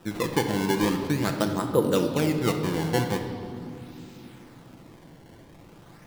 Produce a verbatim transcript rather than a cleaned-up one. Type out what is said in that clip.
thì sẽ trở thành một nguồn sinh hoạt văn hóa cộng đồng quen thuộc của người dân tộc.